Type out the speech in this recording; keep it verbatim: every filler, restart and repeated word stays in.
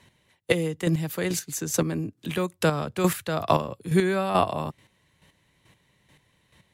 øh, den her forelskelse, som man lugter og dufter og hører og